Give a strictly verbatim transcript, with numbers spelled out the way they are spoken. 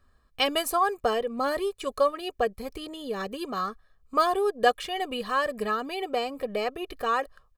Amazon પર મારી ચુકવણી પદ્ધતિની યાદીમાં મારું દક્ષિણ બિહાર ગ્રામીણ બેંક ડેબિટ કાર્ડ